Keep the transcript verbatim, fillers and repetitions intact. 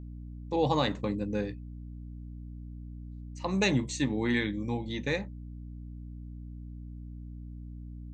또 하나 더 있는데 삼백육십오 일 눈 오기 대